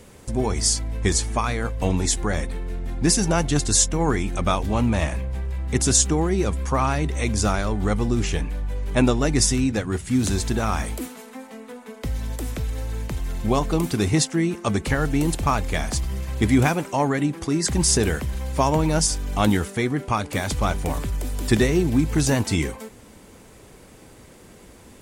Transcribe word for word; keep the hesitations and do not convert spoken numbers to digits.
voice, his fire only spread. This is not just a story about one man. It's a story of pride, exile, revolution, and the legacy that refuses to die. Welcome to the History of the Caribbean's podcast. If you haven't already, please consider following us on your favorite podcast platform. Today, we present to you